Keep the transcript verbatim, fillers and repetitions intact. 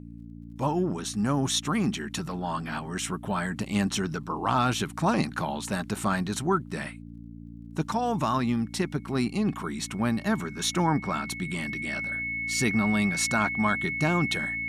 Bo was no stranger to the long hours required to answer the barrage of client calls that defined his workday. The call volume typically increased whenever the storm clouds began to gather, signaling a stock market downturn,